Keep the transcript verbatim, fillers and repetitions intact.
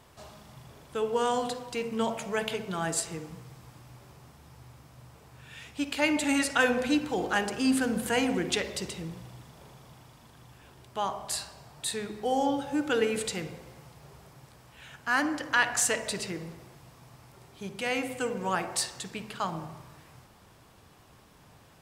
The world did not recognize him. He came to his own people, and even they rejected him. But to all who believed him and accepted him, he gave the right to become